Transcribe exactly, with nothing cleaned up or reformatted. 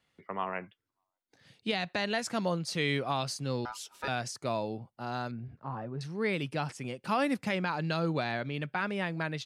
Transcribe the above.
from our end. Yeah, Ben, let's come on to Arsenal's first goal. Um, oh, I was really gutting it. Kind of came out of nowhere. I mean, Aubameyang managed